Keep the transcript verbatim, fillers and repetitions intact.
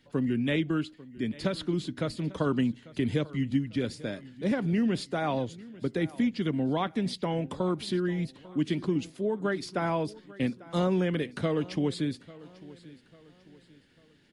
from your neighbors, then Tuscaloosa Custom Curbing can help you do just that. They have numerous styles, but they feature the Moroccan Stone Curb Series, which includes four great styles and unlimited color choices.